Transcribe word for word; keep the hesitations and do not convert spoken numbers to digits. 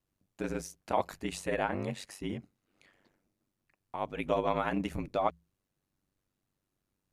dass es taktisch sehr eng war. Aber ich glaube, am Ende des Tages